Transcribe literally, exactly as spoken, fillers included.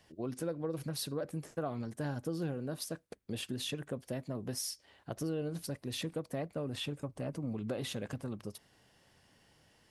وقلت لك برضه في نفس الوقت، انت لو عملتها هتظهر نفسك مش للشركة بتاعتنا وبس، هتظهر نفسك للشركة بتاعتنا وللشركة بتاعتهم ولباقي الشركات اللي بتدفع.